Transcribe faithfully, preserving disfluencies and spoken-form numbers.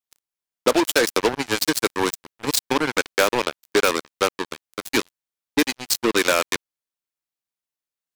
La bolsa estadounidense cerró este mes con el mercado a la espera de los datos de inflación y el inicio de la